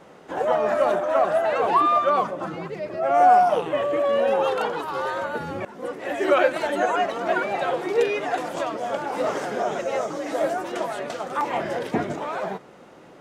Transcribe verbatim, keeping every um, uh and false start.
Go, go, go, go, go.